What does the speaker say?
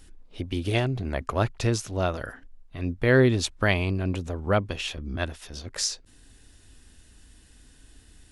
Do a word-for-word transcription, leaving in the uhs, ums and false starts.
he began to neglect his leather and buried his brain under the rubbish of metaphysics.